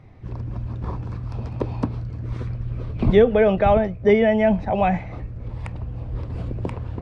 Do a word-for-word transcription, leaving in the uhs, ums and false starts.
Dưới bị đường câu đi ra nhân xong rồi.